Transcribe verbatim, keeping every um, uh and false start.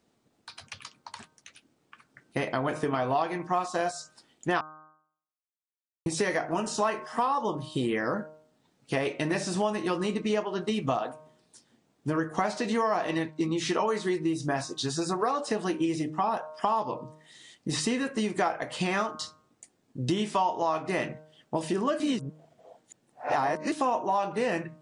Okay, I went through my login process. Now, you can see I got one slight problem here. Okay, and this is one that you'll need to be able to debug. The requested U R L, and, it, and you should always read these messages. This is a relatively easy pro problem. You see that you've got account default logged in. Well, if you look at these, uh, default logged in,